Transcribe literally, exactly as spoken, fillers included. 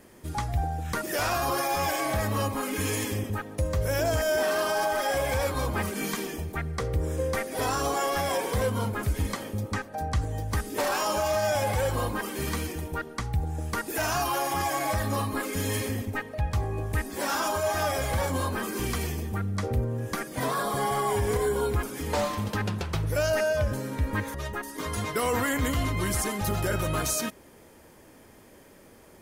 Together, my